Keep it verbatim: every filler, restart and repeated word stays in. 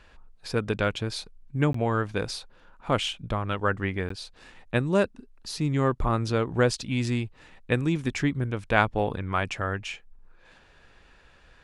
said the Duchess. "No more of this. Hush, Donna Rodriguez, and let Signor Panza rest easy, and leave the treatment of Dapple in my charge."